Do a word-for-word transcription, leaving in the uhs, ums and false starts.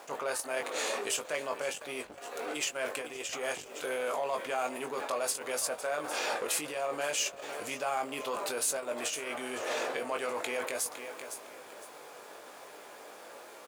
lesznek, és a tegnap esti ismerkedési est alapján nyugodtan leszögezhetem, hogy figyelmes, vidám, nyitott szellemiségű magyarok érkeztek.